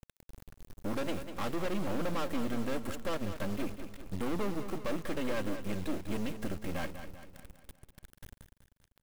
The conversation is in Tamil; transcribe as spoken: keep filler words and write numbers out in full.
உடனே அதுவரை மௌனமாக இருந்த புஷ்பாவின் தங்கை டோடோவுக்கு பல் கிடையாது என்று என்னை திருப்பினாள்.